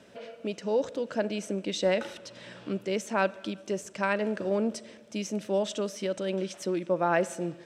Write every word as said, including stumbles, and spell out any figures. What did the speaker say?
mit Hochdruck an diesem Geschäft und deshalb gibt es keinen Grund, diesen Vorstoß hier dringlich zu überweisen.